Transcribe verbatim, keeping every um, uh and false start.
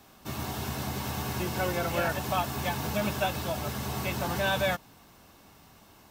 This is how we're going to work. Yeah, it's fast. Yeah, the thermostat's shut. Okay, so we're going to have air.